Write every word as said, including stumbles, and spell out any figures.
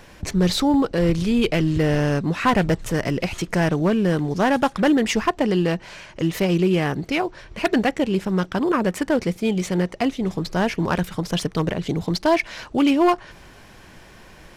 مرسوم لمحاربة الاحتكار والمضاربة. قبل ما نمشيو حتى للفاعلية نتاعو نحب نذكر اللي فما قانون عدد ستة وثلاثين لسنة ألفين وخمسطاش ومؤرخ في خمسطاش سبتمبر ألفين وخمسطاش واللي هو